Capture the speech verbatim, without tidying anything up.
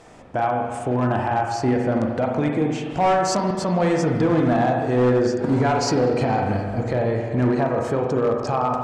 about four and a half C F M of duct leakage. Part some some ways of doing that is you got to seal the cabinet. Okay, you know we have our filter up top.